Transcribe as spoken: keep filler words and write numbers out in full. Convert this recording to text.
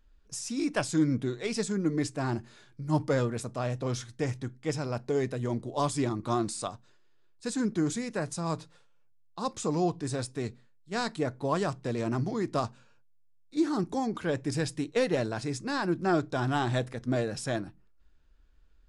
Siitä syntyy, ei se synny mistään nopeudesta tai että olisi tehty kesällä töitä jonkun asian kanssa. Se syntyy siitä, että sä oot absoluuttisesti jääkiekkoajattelijana muita ihan konkreettisesti edellä. Siis nää nyt näyttää nämä hetket meille sen.